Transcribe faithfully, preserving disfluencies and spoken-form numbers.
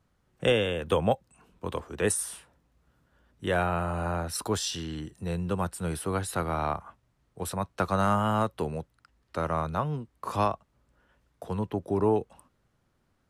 えー、どうも、ポトフです。いやー、少し年度末の忙しさが収まったかなと思ったら、なんか、このところ、